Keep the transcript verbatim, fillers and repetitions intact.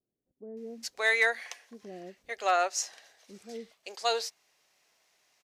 Square your, your, gloves. your gloves. Enclose. Enclose